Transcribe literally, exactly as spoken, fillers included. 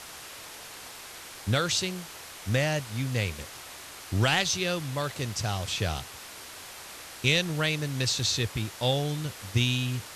Nursing, med, you name it. Raggio Mercantile Shop in Raymond, Mississippi. Own the